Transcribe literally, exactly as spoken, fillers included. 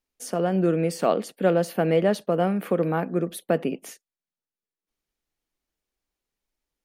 solen dormir sols, però les femelles poden formar grups petits.